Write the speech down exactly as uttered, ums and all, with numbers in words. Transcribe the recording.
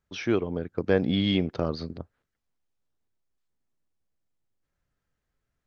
Çalışıyor Amerika. Ben iyiyim tarzında.